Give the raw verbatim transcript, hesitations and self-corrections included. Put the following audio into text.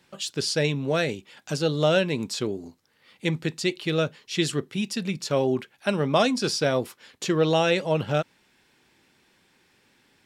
much the same way as a learning tool. In particular, she is repeatedly told and reminds herself to rely on her